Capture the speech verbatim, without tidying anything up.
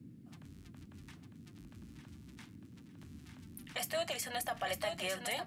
Estoy utilizando esta paleta que es de